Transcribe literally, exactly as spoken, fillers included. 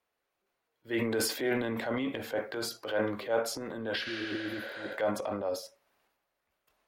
Wegen des fehlenden Kamineffektes brennen Kerzen in der Spielwelt ganz anders.